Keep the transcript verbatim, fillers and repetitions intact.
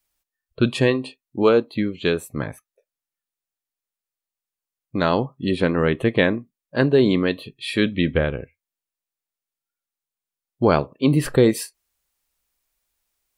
to change what you've just masked. Now you generate again and the image should be better. Well, in this case,